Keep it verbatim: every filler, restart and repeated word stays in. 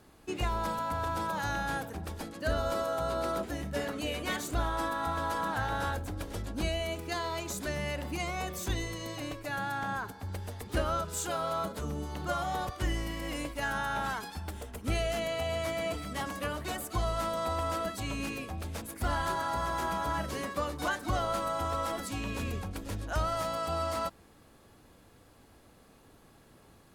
Wiatr do wypełnienia szmat, niechaj szmer wietrzyka do przodu popycha. Niech nam trochę schłodzi skwarny pokład łodzi. O